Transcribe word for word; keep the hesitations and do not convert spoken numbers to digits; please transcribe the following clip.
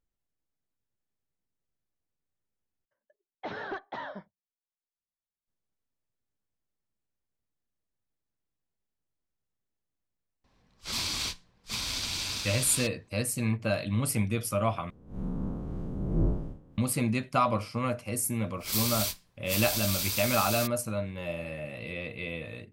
تحس تحس ان انت الموسم ده بصراحه، الموسم ده بتاع برشلونه، تحس ان برشلونه آه، لا لما بيتعمل عليها مثلا آه، آه، آه،